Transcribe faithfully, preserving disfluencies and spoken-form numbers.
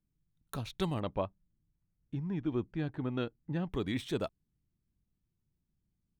കഷ്ടമാണപ്പാ! ഇന്ന് ഇത് വൃത്തിയാക്കുമെന്ന് ഞാൻ പ്രതീക്ഷിച്ചതാ.